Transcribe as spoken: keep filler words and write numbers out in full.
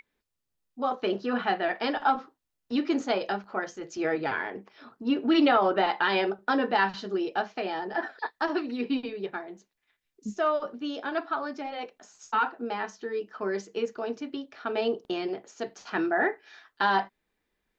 Well, thank you, Heather. And of you can say, of course, it's your yarn. You, we know that I am unabashedly a fan of U U yarns. So the Unapologetic Sock Mastery course is going to be coming in September. Uh,